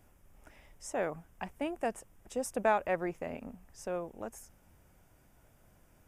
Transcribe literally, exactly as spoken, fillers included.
So I think that's just about everything. So let's